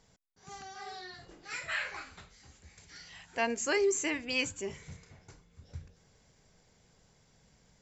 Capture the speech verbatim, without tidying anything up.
танцуем все вместе.